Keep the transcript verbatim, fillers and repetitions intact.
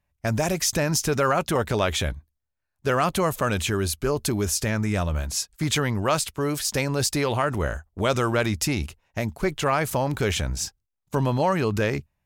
And that extends to their outdoor collection. Their outdoor furniture is built to withstand the elements, featuring rust-proof stainless steel hardware, weather-ready teak, and quick-dry foam cushions. For Memorial Day,